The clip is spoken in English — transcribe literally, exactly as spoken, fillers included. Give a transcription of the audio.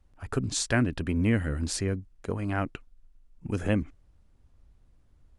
I couldn't stand it to be near her and see her going out with him.